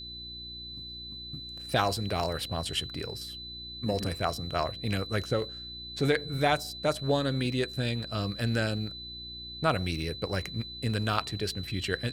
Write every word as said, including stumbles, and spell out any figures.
thousand dollar sponsorship deals, multi-thousand dollars, you know, like, so, so there, that's, that's one immediate thing. Um, and then not immediate, but like in the not too distant future. And